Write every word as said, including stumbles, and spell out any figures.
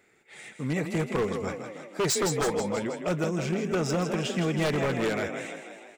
У меня к тебе просьба. Христом Богом молю, одолжи до завтрашнего дня револьвера.